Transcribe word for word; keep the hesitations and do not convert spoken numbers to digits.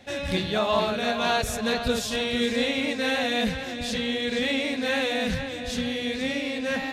خیال وصل تو شیرینه شیرینه شیرینه